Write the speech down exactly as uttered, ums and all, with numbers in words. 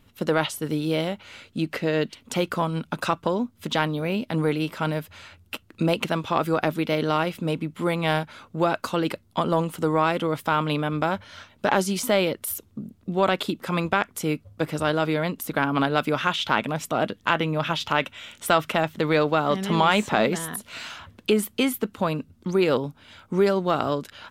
for the rest of the year. You could take on a couple for January and really kind of make them part of your everyday life. Maybe bring a work colleague along for the ride or a family member. But as you say, it's what I keep coming back to because I love your Instagram and I love your hashtag. And I've started adding your hashtag self-care for the real world to my posts. Is is the point real, real world?